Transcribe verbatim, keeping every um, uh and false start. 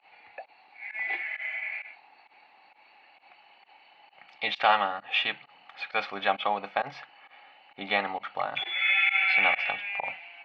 Each time a sheep successfully jumps over the fence, you gain a multiplier. So now it's times four.